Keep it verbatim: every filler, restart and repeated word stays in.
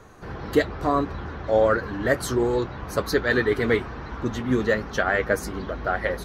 Get pumped और let's roll। सबसे पहले देखें भाई, कुछ भी हो जाए चाय का सीन बनता है।